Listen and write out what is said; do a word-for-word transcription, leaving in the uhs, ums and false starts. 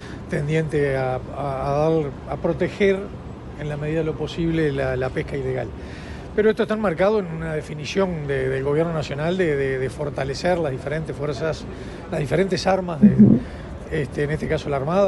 tendiente a, a, a, dar, a proteger en la medida de lo posible la, la pesca ilegal. Pero esto está enmarcado en una definición de, del Gobierno Nacional de, de, de fortalecer las diferentes fuerzas, las diferentes armas, de, este, en este caso la Armada.